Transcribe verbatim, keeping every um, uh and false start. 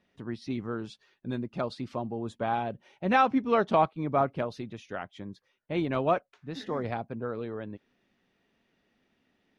the receivers, and then the Kelce fumble was bad. And now people are talking about Kelce distractions. Hey, you know what? This story happened earlier in the